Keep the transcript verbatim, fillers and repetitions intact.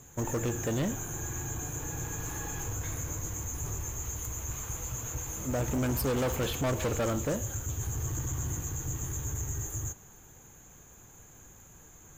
ಕೊಟ್ಟಿರ್ತೇನೆ. Documents ಎಲ್ಲ fresh ಮಾಡಿಕೊಡ್ತಾರಂತೆ.